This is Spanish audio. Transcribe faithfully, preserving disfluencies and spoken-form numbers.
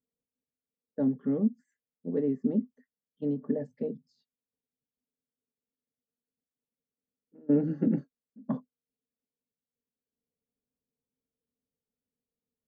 Tom Cruise, Will Smith y Nicolas Cage.